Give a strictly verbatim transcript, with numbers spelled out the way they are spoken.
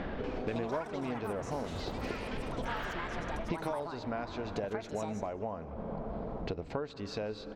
They may welcome me into their homes. He calls his master's debtors one by one. To the first he says,